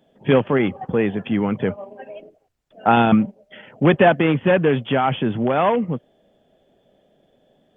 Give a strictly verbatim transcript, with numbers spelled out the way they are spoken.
Feel free, please, if you want to. Um, with that being said, there's Josh as well.